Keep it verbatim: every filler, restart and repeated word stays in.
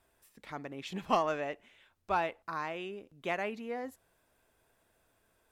It's a combination of all of it. But I get ideas